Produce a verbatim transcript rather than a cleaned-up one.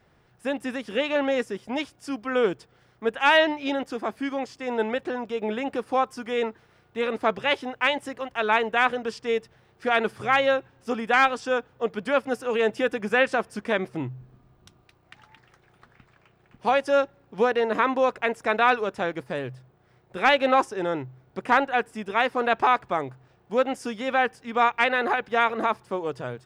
sind Sie sich regelmäßig nicht zu blöd, mit allen Ihnen zur Verfügung stehenden Mitteln gegen Linke vorzugehen, deren Verbrechen einzig und allein darin besteht, für eine freie, solidarische und bedürfnisorientierte Gesellschaft zu kämpfen. Heute wurde in Hamburg ein Skandalurteil gefällt. Drei GenossInnen, bekannt als die drei von der Parkbank, wurden zu jeweils über eineinhalb Jahren Haft verurteilt.